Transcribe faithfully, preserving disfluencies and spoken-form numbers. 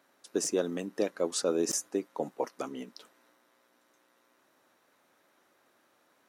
Especialmente a causa de este comportamiento.